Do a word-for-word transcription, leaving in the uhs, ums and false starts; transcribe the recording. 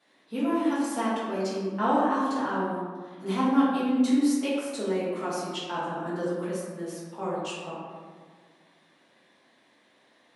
Here I have sat waiting hour after hour, and have not even two sticks to lay across each other under the Christmas porridge pot.